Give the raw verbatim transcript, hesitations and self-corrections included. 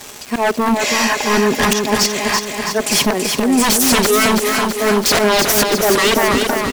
Ähm, anstatt wirklich mal in sich zu gehen und äh, zu überlegen,